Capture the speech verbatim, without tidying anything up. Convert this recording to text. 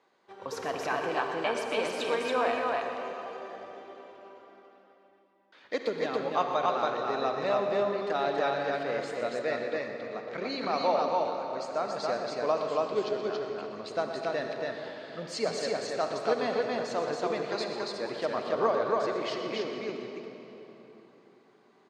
O scaricate la S B S Radio App. E torniamo, e torniamo a parlare, parlare della Melbourne Italian Festa, l'evento. La prima volta quest'anno si è articolato su due giornate, nonostante il tempo non sia sempre stato clemente, sabato e domenica si è richiamato Royal Exhibition.